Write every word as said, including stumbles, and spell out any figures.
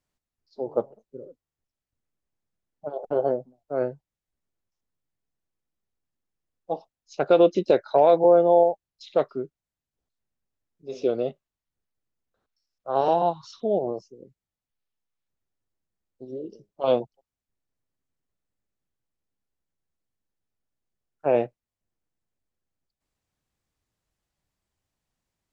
そうか。はいはいはい。はい。あ、坂戸って言ったら川越の近くですよね。ああ、そうなんですね。えはい。はい。